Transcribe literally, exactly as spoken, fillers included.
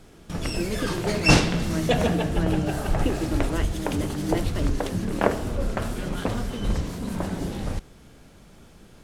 You make it easier, my, my, my cube is on the right, my left, left side.